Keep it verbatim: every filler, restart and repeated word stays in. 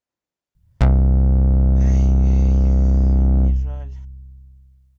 Эй, эй, не жаль.